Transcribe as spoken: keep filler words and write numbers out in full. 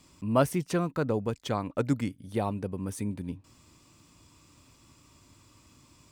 ꯃꯁꯤ ꯆꯪꯉꯛꯀꯗꯧꯕ ꯆꯥꯡ ꯑꯗꯨꯒꯤ ꯌꯥꯝꯗꯕ ꯃꯁꯤꯡꯗꯨꯅꯤ꯫